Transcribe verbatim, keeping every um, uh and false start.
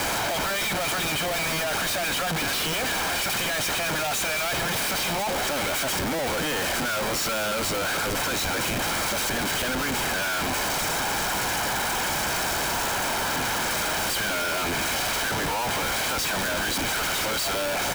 Well, Greg, you guys really enjoying the uh, Crusaders rugby this year. fifty games to Canterbury last Saturday night. You ready for fifty more? I don't know about fifty more, but yeah, no, it was, uh, it was, a, it was a pleasure to get fifty into Canterbury. Um, it's been a, um, a week long, but it does come around reasonably quick, I suppose. Uh,